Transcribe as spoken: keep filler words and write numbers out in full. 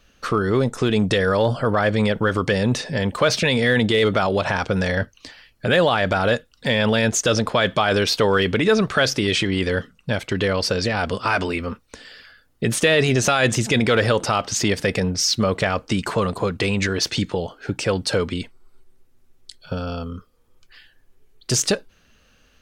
crew, including Daryl, arriving at Riverbend and questioning Aaron and Gabe about what happened there. And they lie about it, and Lance doesn't quite buy their story, but he doesn't press the issue either, after Daryl says, yeah, I, be- I believe him. Instead, he decides he's going to go to Hilltop to see if they can smoke out the quote-unquote dangerous people who killed Toby. Um, does, to-